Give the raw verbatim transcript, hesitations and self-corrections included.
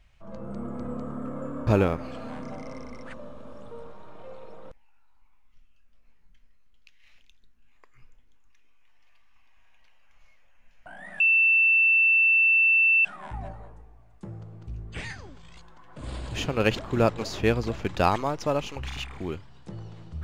هلا. Schon eine recht coole Atmosphäre, so für damals war das schon richtig cool.